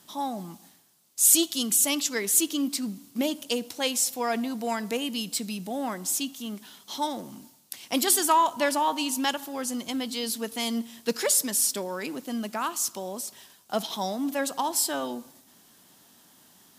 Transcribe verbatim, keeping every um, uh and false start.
home, seeking sanctuary, seeking to make a place for a newborn baby to be born, seeking home. And just as all there's all these metaphors and images within the Christmas story, within the Gospels of home, there's also